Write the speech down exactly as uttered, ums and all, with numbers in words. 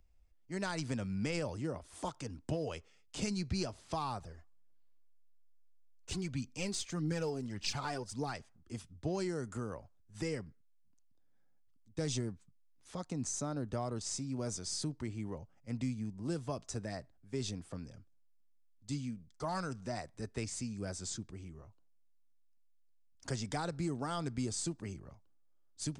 You're not even a male. You're a fucking boy. Can you be a father? Can you be instrumental in your child's life? If boy or a girl, there. Does your fucking son or daughter see you as a superhero? And do you live up to that vision from them? Do you garner that, that they see you as a superhero? Because you got to be around to be a superhero. Super,